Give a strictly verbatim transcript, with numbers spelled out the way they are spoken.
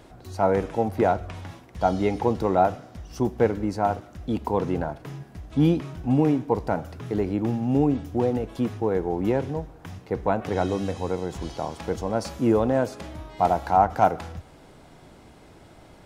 saber confiar, también controlar, supervisar y coordinar. Y muy importante, elegir un muy buen equipo de gobierno que pueda entregar los mejores resultados, personas idóneas para cada cargo.